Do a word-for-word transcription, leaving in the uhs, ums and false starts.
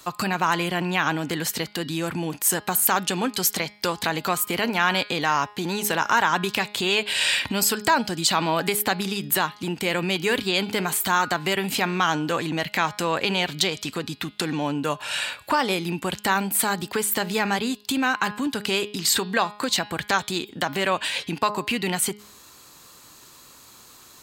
blocco navale iraniano dello stretto di Hormuz, passaggio molto stretto tra le coste iraniane e la penisola arabica che non soltanto diciamo destabilizza l'intero Medio Oriente, ma sta davvero infiammando il mercato energetico di tutto il mondo. Qual è l'importanza di questa via marittima, al punto che il suo blocco ci ha portati davvero in poco più di una settimana